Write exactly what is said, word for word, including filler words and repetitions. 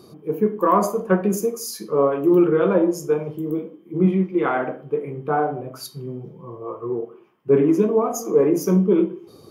If you cross the thirty-six, uh, you will realize then he will immediately add the entire next new uh, row. The reason was very simple.